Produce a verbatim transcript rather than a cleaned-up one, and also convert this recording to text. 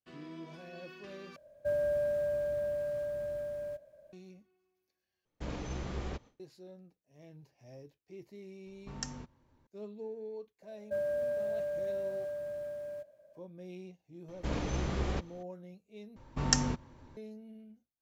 Listened and had pity. The Lord came to the hill for me, who have my morning in.